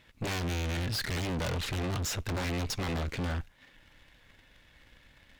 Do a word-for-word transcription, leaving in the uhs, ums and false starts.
när vi skulle in där och filma, så att det var inget som man bara kunde